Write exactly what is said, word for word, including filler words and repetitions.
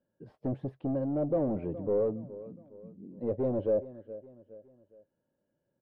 z tym wszystkim nadążyć, bo ja wiem, że